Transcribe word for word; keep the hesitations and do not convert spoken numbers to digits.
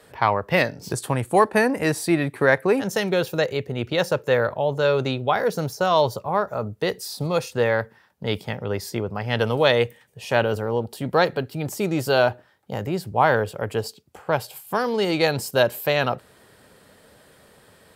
power pins. This twenty-four pin is seated correctly. And same goes for that eight pin E P S up there, although the wires themselves are a bit smushed there. Now you can't really see with my hand in the way. The shadows are a little too bright, but you can see these, uh, yeah, these wires are just pressed firmly against that fan up.